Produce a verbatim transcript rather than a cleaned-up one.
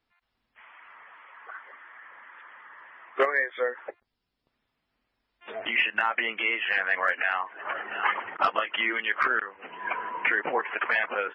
Go ahead, sir. You should not be engaged in anything right now. I'd like you and your crew to report to the command post.